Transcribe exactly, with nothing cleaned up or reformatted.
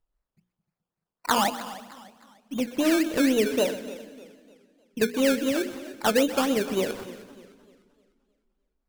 R. Diffuse elusive. Diffuse you, away from nucleus.